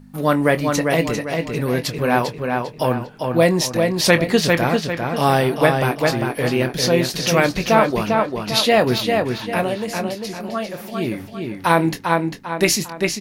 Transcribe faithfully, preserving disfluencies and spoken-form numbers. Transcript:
one ready one to ready edit, to edit in order to put out put out on on Wednesday. Wednesday. So because of, so because that, of that, I went I back went to back early episodes to try and pick out one, out one to share with share with you, and I listened to quite a few. And and this is this is.